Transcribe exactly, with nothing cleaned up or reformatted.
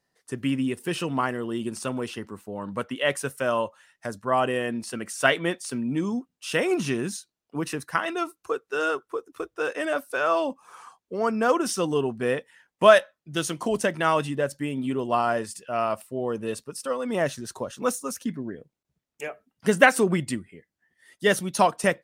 to be the official minor league in some way, shape, or form. But the X F L has brought in some excitement, some new changes, which have kind of put the put put the N F L on notice a little bit. But there's some cool technology that's being utilized uh, for this. But Sterling, let me ask you this question. Let's let's keep it real. Yeah, because that's what we do here. Yes, we talk tech